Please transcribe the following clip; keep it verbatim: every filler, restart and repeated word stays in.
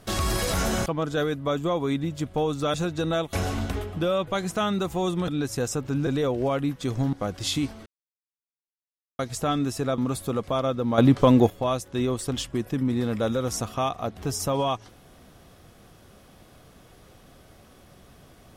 قمر جاوید باجوا ویلي چې فوز اشر جنرال د پاکستان د فوز مل سیاست للی غواړي چې هم پاتې شي. پاکستان د سیلاب مرستو لپاره د مالی پنګو خواست د یو سل شپېته میلیونه ډالر څخه اته سوه